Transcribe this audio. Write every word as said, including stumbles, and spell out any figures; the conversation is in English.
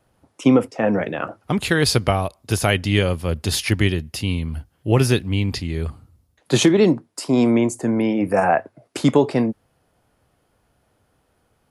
team of ten right now. I'm curious about this idea of a distributed team. What does it mean to you? Distributed team means to me that people can